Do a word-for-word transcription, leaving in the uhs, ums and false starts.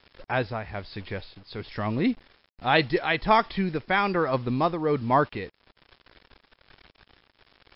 as I have suggested so strongly, I, d I talked to the founder of the Mother Road Market.